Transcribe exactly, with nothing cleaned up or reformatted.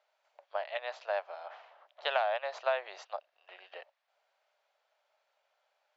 My N S life ah, okay lah, N S life is not really that